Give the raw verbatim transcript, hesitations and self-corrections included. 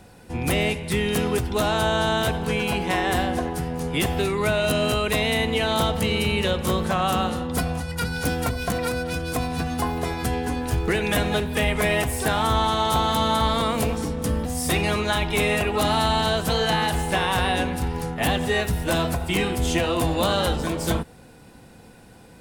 Make do with what we have. Hit the road in your beautiful car. Remember favorite songs. Sing them like it was the last time, as if the future wasn't so